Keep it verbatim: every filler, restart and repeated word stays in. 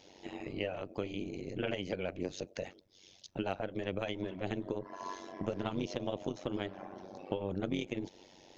या कोई लड़ाई झगड़ा भी हो सकता है। अल्लाह हर मेरे भाई मेरे बहन को बदनामी से महफूज फरमाए और नबी करीम